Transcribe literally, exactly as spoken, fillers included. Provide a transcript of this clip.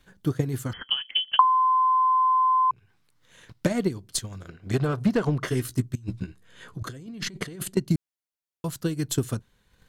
durch eine Verschleudung. Beide Optionen werden aber wiederum Kräfte binden. Ukrainische Kräfte, die Aufträge zur Verteidigung